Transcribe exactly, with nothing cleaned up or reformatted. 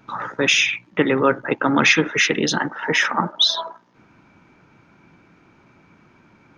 fish delivered by commercial fisheries and fish farms.